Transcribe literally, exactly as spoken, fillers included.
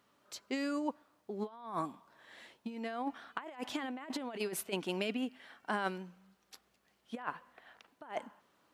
too long. You know, I, I can't imagine what he was thinking. Maybe, um, yeah, but